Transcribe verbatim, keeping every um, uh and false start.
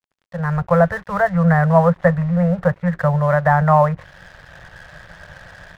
con l'apertura di un nuovo stabilimento a circa un'ora da noi.